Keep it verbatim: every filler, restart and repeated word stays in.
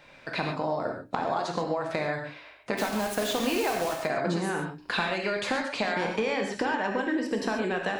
or chemical or biological warfare. They're talking about social media warfare, which yeah. is kind of your turf, Kara. It is. God, I wonder who's been talking about that